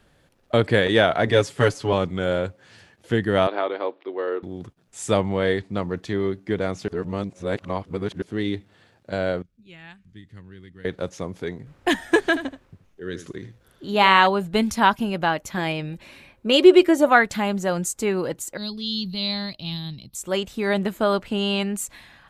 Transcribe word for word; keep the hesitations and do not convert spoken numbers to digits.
Okay, yeah, I guess first one, uh, figure out how to help the world some way. Number two, good answer. Their months, like off with it. Three, uh, yeah, become really great at something. Seriously. Yeah, we've been talking about time. Maybe because of our time zones too. It's early there and it's late here in the Philippines.